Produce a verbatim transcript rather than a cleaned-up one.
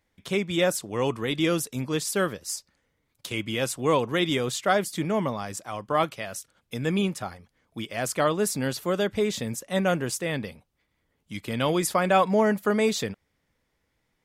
K B S World Radio's English service. K B S World Radio strives to normalize our broadcast. In the meantime, we ask our listeners for their patience and understanding. You can always find out more information